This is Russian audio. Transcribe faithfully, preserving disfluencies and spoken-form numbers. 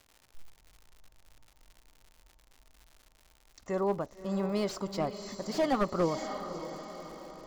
ты робот и не умеешь скучать отвечай на вопрос